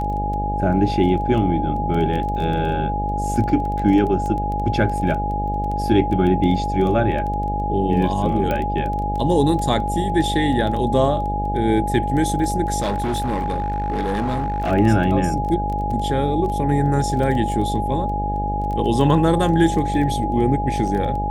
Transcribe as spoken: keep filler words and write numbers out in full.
Sen de şey yapıyor muydun böyle e, sıkıp Q'ya basıp bıçak silah sürekli böyle değiştiriyorlar ya, O bilirsin onu abi. belki. Ama onun taktiği de şey yani o da e, tepkime süresini kısaltıyorsun orada. Böyle hemen Aynen silah aynen. sıkıp bıçağı alıp sonra yeniden silaha geçiyorsun falan. Ve o zamanlardan bile çok şeymiş, uyanıkmışız ya.